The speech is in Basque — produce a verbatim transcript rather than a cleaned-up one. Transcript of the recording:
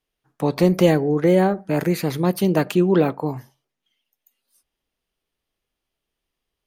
Potentea gurea berriz asmatzen dakigulako.